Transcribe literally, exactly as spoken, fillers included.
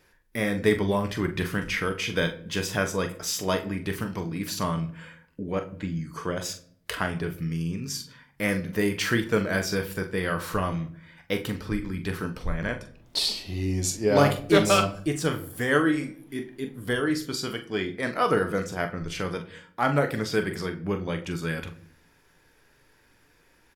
and they belong to a different church that just has like slightly different beliefs on what the Eucharist kind of means, and they treat them as if that they are from a completely different planet. Jeez, yeah. Like, it's, yeah. it's a very, it, it very specifically, and other events that happen in the show that I'm not going to say because I would like Josiah to